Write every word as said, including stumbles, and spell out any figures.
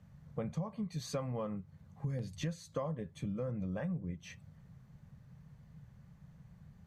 When talking to someone who has just started to learn the language,